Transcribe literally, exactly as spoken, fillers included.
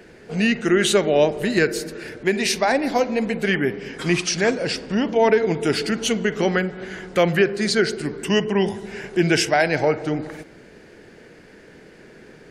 nie größer war wie jetzt. Wenn die schweinehaltenden Betriebe nicht schnell eine spürbare Unterstützung bekommen, dann wird dieser Strukturbruch in der Schweinehaltung